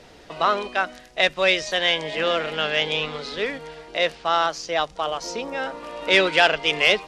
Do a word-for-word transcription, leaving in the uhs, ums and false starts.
Banca e poi se ne un giorno venin su e fa se a palacinha e o giardinetto